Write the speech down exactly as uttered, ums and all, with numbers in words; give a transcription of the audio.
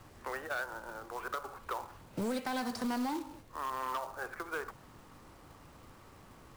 Oui, euh, bon, j'ai pas beaucoup de temps. Vous voulez parler à votre maman ? Non, est-ce que vous avez...